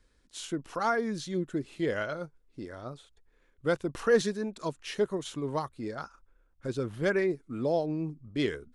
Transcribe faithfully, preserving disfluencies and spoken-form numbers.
surprise you to hear," he asked, "that the President of Czechoslovakia has a very long beard?"